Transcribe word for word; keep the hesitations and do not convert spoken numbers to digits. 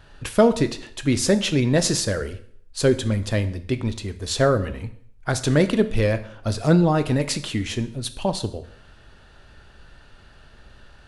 and felt it to be essentially necessary, so to maintain the dignity of the ceremony, as to make it appear as unlike an execution as possible.